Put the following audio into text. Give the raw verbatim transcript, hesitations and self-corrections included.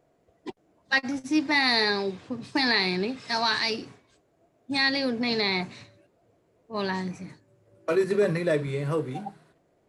participant ဖွင့်လိုက်ရင်လေဟိုအဲ့ညလေးကိုနှိမ့်လိုက်ပေါ်လာစေ participant နှိမ့်လိုက်ပြီးရင်ဟုတ်ပြီ